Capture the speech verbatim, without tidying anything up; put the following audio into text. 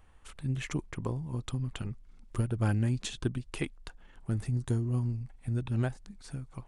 The indestructible automaton bred by nature to be kicked when things go wrong in the domestic circle.